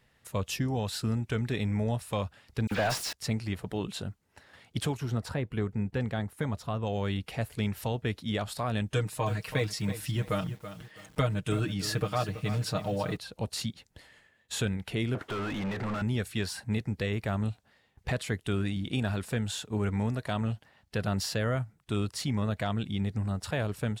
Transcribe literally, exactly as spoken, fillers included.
for tyve år siden dømte en mor for den værst tænkelige forbrydelse. I to tusind og tre blev den dengang femogtredive-årige Kathleen Folbig i Australien dømt for at have kvalt sine fire børn. Børnene døde i separate hændelser over et årti. Sønnen Caleb døde i nitten niogfirs, nitten dage gammel. Patrick døde i enoghalvfems, otte måneder gammel. Datteren Sarah døde ti måneder gammel i nitten treoghalvfems.